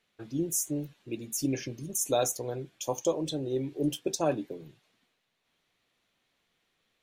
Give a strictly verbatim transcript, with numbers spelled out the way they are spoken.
an Diensten, medizinischen Dienstleistungen, Tochterunternehmen und Beteiligungen.